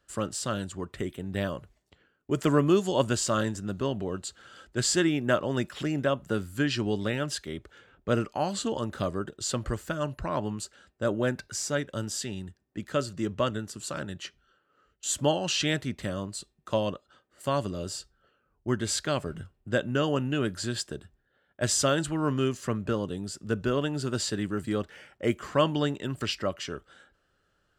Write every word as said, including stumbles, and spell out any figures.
front signs were taken down. With the removal of the signs and the billboards, the city not only cleaned up the visual landscape, but it also uncovered some profound problems that went sight unseen because of the abundance of signage. Small shanty towns called favelas were discovered that no one knew existed. As signs were removed from buildings, the buildings of the city revealed a crumbling infrastructure